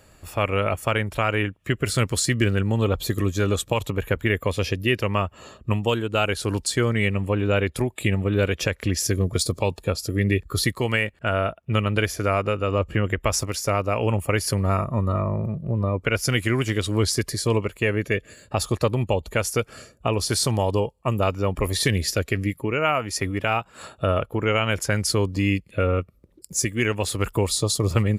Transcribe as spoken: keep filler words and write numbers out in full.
far, a far entrare il più persone possibile nel mondo della psicologia dello sport per capire cosa c'è dietro, ma non voglio dare soluzioni e non voglio dare trucchi, non voglio dare checklist con questo podcast, quindi così come uh, non andreste da, da, da, dal primo che passa per strada o non fareste una, una, una operazione chirurgica su voi stessi solo perché avete ascoltato un podcast, allo stesso modo andate da un professionista che vi curerà, vi seguirà, uh, curerà nel senso di uh, seguire il vostro percorso assolutamente,